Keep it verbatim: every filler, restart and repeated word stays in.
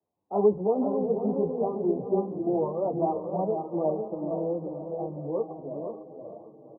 I was wondering if you could tell me a bit more about what it's like to live and work there.